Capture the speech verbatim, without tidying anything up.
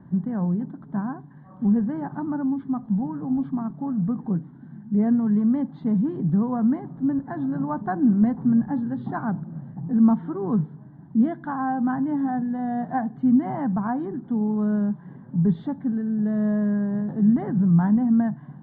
نتاعو يتقطع، وهذا أمر مش مقبول ومش معقول بالكل، لأنه اللي مات شهيد هو مات من أجل الوطن، مات من أجل الشعب. المفروض يقع معناها الاعتناء بعائلته بالشكل اللازم، معناه ما